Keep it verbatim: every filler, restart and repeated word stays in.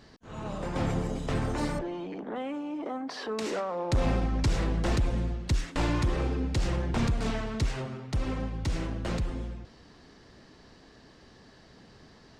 Lead me into your world.